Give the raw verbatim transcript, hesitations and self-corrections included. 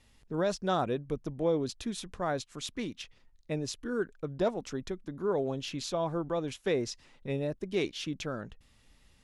The rest nodded, but the boy was too surprised for speech, and the spirit of deviltry took the girl when she saw her brother's face, and at the gate she turned.